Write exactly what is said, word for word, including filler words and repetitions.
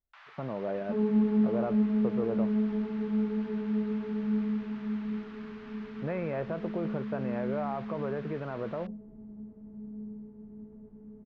Fun होगा यार, अगर आप सोचोगे तो। नहीं, ऐसा तो कोई खर्चा नहीं आएगा। आपका बजट कितना है बताओ।